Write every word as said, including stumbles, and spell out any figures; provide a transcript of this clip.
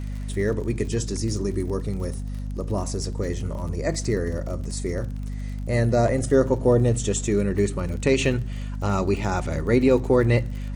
sphere, but we could just as easily be working with Laplace's equation on the exterior of the sphere. And uh, in spherical coordinates, just to introduce my notation, uh, we have a radial coordinate,